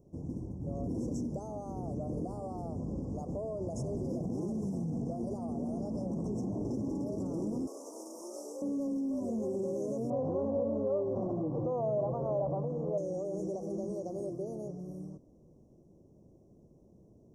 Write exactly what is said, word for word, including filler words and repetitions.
Lo necesitaba, lo anhelaba, la pole, la serie, la final, lo anhelaba, la verdad que es muchísimo. Todo de la mano de la familia, obviamente la gente amiga también del T N.